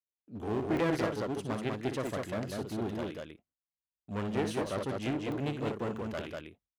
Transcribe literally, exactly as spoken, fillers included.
घोळ पिड्यार जातकूच मागीर तिच्या फाटल्यान सती वयताली, म्हणजे स्वताचो जीव अग्नीक अर्पण करताली.